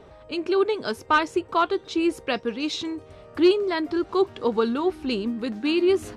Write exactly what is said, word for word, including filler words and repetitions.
including a spicy cottage cheese preparation, green lentil cooked over low flame with various